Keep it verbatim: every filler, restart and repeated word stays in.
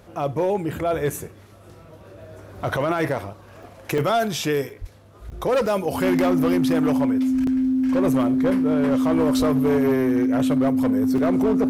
אבו מכלל עשה. הכוונה היא ככה, כיוון שכל אדם אוכל גם דברים שהם לא חמץ. כל הזמן, כן? אכלנו עכשיו, היה שם גם חמץ, וגם כל